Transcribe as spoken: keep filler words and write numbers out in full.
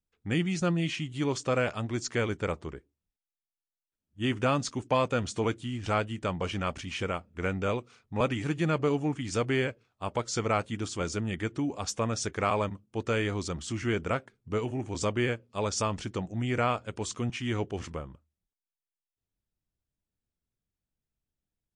Nejvýznamnější dílo staré anglické literatury. Jej v Dánsku v pátém století řádí tam bažiná příšera, Grendel, mladý hrdina Beowulf jí zabije a pak se vrátí do své země Getů a stane se králem, poté jeho zem sužuje drak, Beowulf ho zabije, ale sám přitom umírá, epos skončí jeho pohřbem.